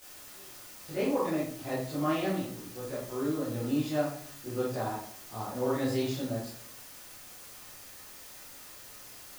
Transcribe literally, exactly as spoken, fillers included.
Today we're going to head to Miami. We've looked at Peru, Indonesia. We looked at uh, an organization that's